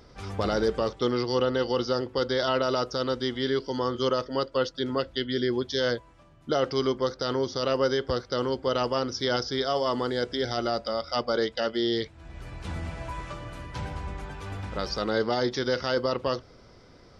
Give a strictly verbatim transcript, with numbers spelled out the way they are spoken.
خپله د پښتون ژغورنې غورځنګ په دې اړه لا څه نه دی ویلي، خو منظور احمد پښتین مخکې ویلي و چې له ټولو پښتنو سره به د پښتنو پر روان سیاسي او امنیتي حالات خبرې کوي. رسنۍ وایي چې د خیبر پښتونخوا